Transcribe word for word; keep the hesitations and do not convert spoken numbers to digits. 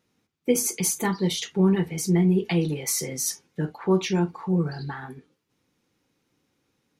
This established one of his many aliases, the Quadra Kora Man.